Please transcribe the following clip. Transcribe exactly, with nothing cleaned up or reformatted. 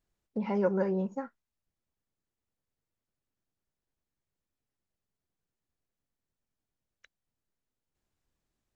你还有没有印象？